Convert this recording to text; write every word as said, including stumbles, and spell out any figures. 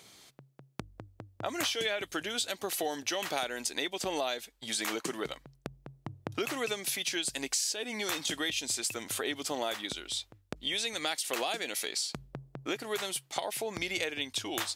I'm going to show you how to produce and perform drum patterns in Ableton Live using Liquid Rhythm. Liquid Rhythm features an exciting new integration system for Ableton Live users. Using the Max for Live interface, Liquid Rhythm's powerful MIDI editing tools